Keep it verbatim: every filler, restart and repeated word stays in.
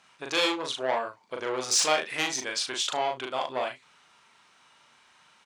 The day was warm, but there was a slight haziness which Tom did not like.